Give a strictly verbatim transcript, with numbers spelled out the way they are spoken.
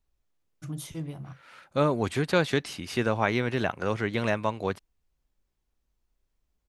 有什么区别吗？呃，我觉得教学体系的话，因为这两个都是英联邦国家。